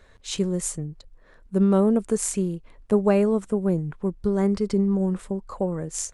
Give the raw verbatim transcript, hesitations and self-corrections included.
She listened. The moan of the sea, the wail of the wind were blended in mournful chorus.